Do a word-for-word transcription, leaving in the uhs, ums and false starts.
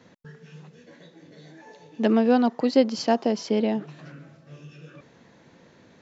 домовенок кузя десятая серия